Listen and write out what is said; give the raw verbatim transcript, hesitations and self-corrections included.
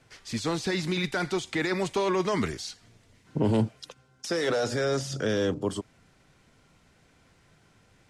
Si son seis mil y tantos, queremos todos los nombres. Uh-huh. Sí, gracias eh, por su...